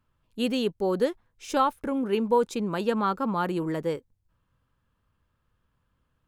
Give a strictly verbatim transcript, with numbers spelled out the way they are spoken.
இது இப்போது ஷாப்ட்ருங் ரிம்போச்சின் மையமாக மாறியுள்ளது.